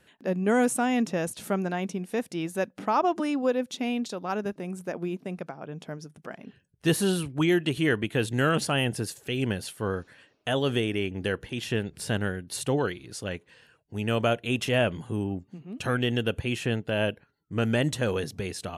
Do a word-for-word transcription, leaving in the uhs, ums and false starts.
a neuroscientist from the nineteen fifties that probably would have changed a lot of the things that we think about in terms of the brain. This is weird to hear because neuroscience is famous for elevating their patient-centered stories. Like, we know about H M, who mm-hmm. turned into the patient that Memento is based off